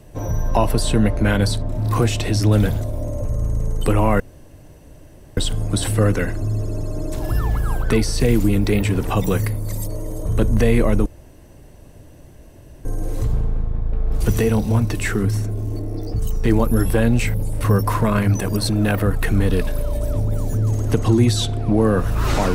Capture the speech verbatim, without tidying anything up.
Officer McManus pushed his limit, but ours was further. They say we endanger the public, but they are the... But they don't want the truth. They want revenge for a crime that was never committed. The police were our